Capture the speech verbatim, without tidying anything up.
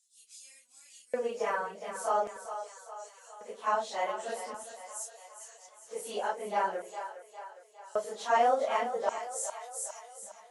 He peered more eagerly down and saw the cowshed and twisted to see up and down the road. Both the child and the dog